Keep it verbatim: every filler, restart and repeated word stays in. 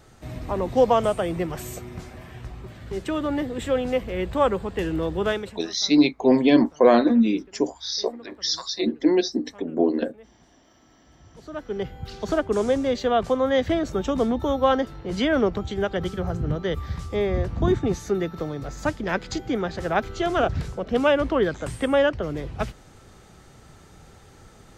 あの交番のあたりに出ます。ちょうどね、後ろにね、えー、とあるホテルのご代目社長。シニコミアムプランにチョウソンでシンテムスンテクボネ。おそらくね、おそらく路面電車はこのね、フェンスのちょうど向こう側ね、ジェルの土地の中でできるはずなので、えー、こういう風に進んでいくと思います。さっきね、空き地って言いましたけど、空き地はまだ手前の通りだった、手前だったので、